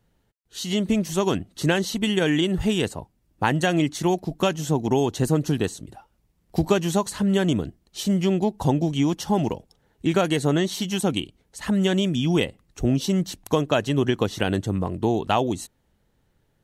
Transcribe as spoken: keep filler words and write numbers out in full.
시진핑 주석은 지난 십 일 열린 회의에서 만장일치로 국가주석으로 재선출됐습니다. 국가주석 삼 년임은 신중국 건국 이후 처음으로 일각에서는 시 주석이 삼 년임 이후에 종신 집권까지 노릴 것이라는 전망도 나오고 있습니다.